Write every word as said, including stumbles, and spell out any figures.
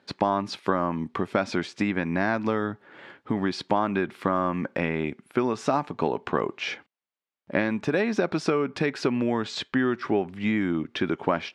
response from Professor Stephen Nadler, who responded from a philosophical approach. And today's episode takes a more spiritual view to the question.